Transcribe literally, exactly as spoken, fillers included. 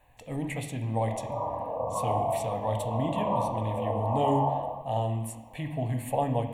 are interested in writing. So obviously I write on Medium, as many of you will know, and people who find my